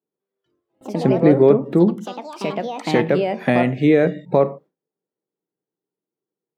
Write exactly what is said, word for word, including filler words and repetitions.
Simply, Simply go, go to setup, setup, and, setup here. and here for